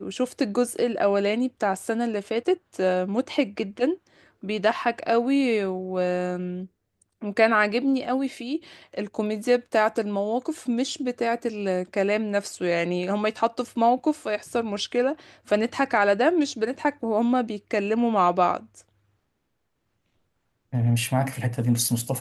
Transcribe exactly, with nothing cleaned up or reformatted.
وشفت الجزء الأولاني بتاع السنة اللي فاتت، آه، مضحك جدا، بيضحك قوي و... وكان عاجبني قوي فيه الكوميديا بتاعة المواقف مش بتاعة الكلام نفسه. يعني هما يتحطوا في موقف فيحصل مشكلة فنضحك على ده، مش بنضحك وهما بيتكلموا مع بعض. يعني مش معاك في الحتة دي، بس مصطفى